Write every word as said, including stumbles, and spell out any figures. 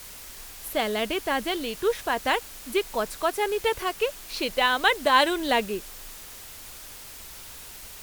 স্যালাডে তাজা লেটুস পাতার যে কচকচানিটা থাকে সেটা আমার দারুণ লাগে।